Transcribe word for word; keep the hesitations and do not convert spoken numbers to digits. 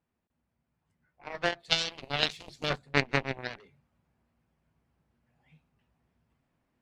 All that time, the nations must have been getting ready.